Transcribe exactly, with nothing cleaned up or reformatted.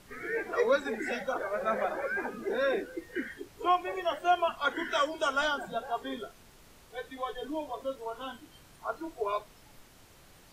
Hawezi mzika kama eh. So mimi nasema hatutaunda alliance ya kabila. Eti Wajaluo wazazi wa nani? Hatuko hapo.